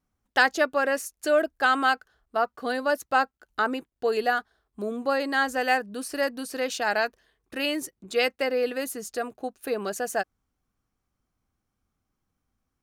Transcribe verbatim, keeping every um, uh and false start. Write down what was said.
ताचे परस चड कामाक वा खंय वचपाक आमी पयलां मुंबय ना जाल्यार दुसरे दुसरे शारांत ट्रेन्स जे ते रेल्वे सिस्टम खूब फेमस आसा